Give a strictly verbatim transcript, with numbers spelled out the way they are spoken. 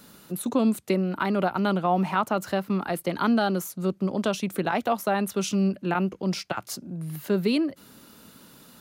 in Zukunft den einen oder anderen Raum härter treffen als den anderen. Es wird ein Unterschied vielleicht auch sein zwischen Land und Stadt. Für wen